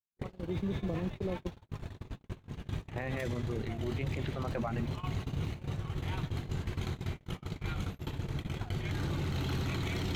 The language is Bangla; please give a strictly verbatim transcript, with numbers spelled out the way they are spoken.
হ্যাঁ হ্যাঁ বন্ধু, এই বুটিং কিন্তু তোমাকে বানিয়ে